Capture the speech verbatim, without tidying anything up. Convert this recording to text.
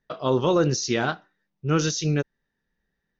El valencià no és assignatura.